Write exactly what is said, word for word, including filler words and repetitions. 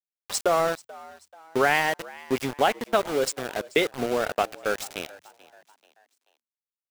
Star, Brad, would you like to tell the listener a bit more about the first camp?